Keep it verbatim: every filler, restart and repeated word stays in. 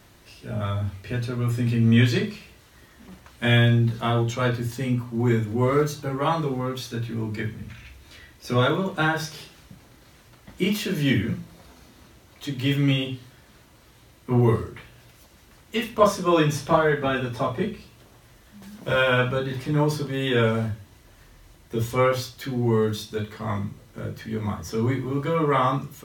uh, Peter will think in music, and I will try to think with words around the words that you will give me. So I will ask each of you to give me a word, if possible inspired by the topic, uh, but it can also be uh, the first two words that come uh, to your mind. So we will go around.